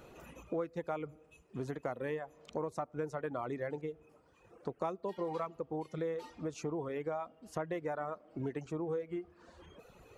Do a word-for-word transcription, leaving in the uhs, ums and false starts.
वो इत्थे कल विजिट कर रहे हैं और वो सत्त दिन साढ़े नाल ही रहणगे। तो कल तो प्रोग्राम कपूरथले में शुरू होएगा, साढ़े ग्यारह मीटिंग शुरू होएगी।